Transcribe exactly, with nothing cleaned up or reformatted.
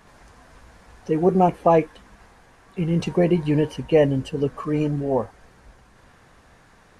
They would not fight in integrated units again until the Korean War.